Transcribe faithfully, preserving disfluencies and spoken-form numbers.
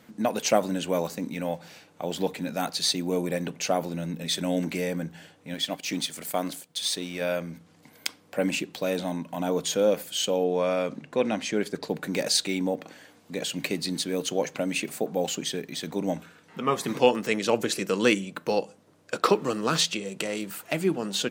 Not the travelling as well. I think, you know, I was looking at that to see where we'd end up travelling, and it's an home game, and you know, it's an opportunity for the fans to see um, Premiership players on, on our turf. So uh, good, and I'm sure if the club can get a scheme up, we'll get some kids in to be able to watch Premiership football. So it's a it's a good one. The most important thing is obviously the league, but a cup run last year gave everyone such